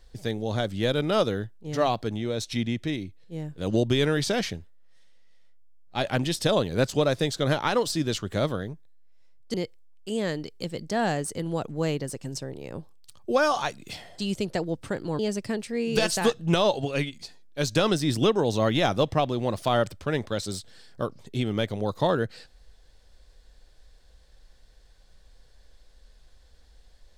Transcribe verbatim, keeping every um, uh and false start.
thing, we'll have yet another yeah. drop in U S G D P. Yeah. That we'll be in a recession. I, I'm just telling you, that's what I think is going to happen. I don't see this recovering. Did it, and if it does, in what way does it concern you? Well, I... Do you think that we'll print more money as a country? That's that... the... No, as dumb as these liberals are, yeah, they'll probably want to fire up the printing presses or even make them work harder.